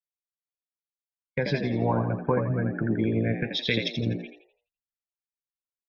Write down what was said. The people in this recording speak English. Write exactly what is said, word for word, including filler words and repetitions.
Cassidy won an appointment to the United States military.